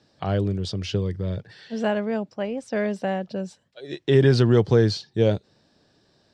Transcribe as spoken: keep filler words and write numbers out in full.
island or some shit like that. Is that a real place or is that just? It is a real place. Yeah.